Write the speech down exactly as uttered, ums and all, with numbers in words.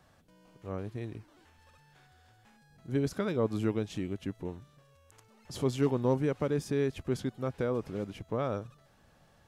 Agora entendi. Viu? Isso que é legal do jogo antigo, tipo... Se fosse jogo novo ia aparecer, tipo, escrito na tela, tá ligado? Tipo, ah...